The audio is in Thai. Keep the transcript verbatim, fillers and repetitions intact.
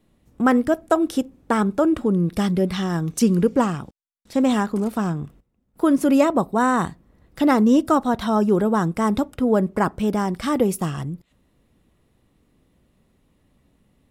มันก็ต้องคิดตามต้นทุนการเดินทางจริงหรือเปล่าใช่ไหมคะคุณผู้ฟังคุณสุริยะบอกว่าขณะนี้กพท.อยู่ระหว่างการทบทวนปรับเพดานค่าโดยสาร